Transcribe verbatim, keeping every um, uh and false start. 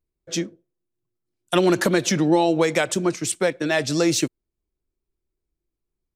you. I don't want to come at you the wrong way, got too much respect and adulation